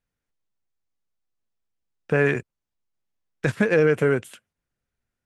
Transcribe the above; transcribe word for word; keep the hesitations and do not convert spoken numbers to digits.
Te- evet, evet.